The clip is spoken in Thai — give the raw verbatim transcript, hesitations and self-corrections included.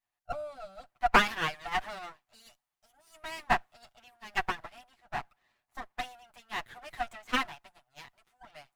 เออจะตายหายอยู่แล้วเธออีอีนี่แม่งแบบอีอีดิวงานกับต่างประเทศนี่คือแบบสุดปีจริงๆอ่ะคือไม่เคยเจอชาติไหนเป็นอย่างเงี้ยนี่พูดเลย